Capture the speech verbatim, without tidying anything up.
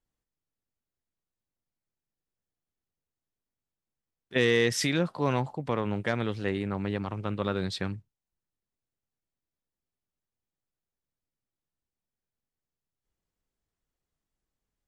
Eh, sí los conozco, pero nunca me los leí, no me llamaron tanto la atención.